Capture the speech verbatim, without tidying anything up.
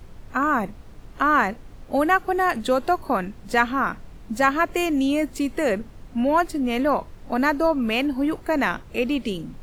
ᱟᱨ ᱟᱨ ᱚᱱᱟ ᱠᱷᱚᱱᱟᱜ ᱡᱚᱛᱚ ᱠᱷᱚᱱ ᱡᱟᱦᱟᱸ ᱡᱟᱦᱟᱸᱛᱮ ᱱᱤᱭᱟᱹ ᱪᱤᱛᱟᱹᱨ ᱢᱚᱸᱡᱽ ᱧᱮᱞᱚᱜ ᱚᱱᱟ ᱫᱚ ᱢᱮᱱ ᱦᱩᱭᱩᱜ ᱠᱟᱱᱟ ᱮᱰᱤᱴᱤᱝ ᱾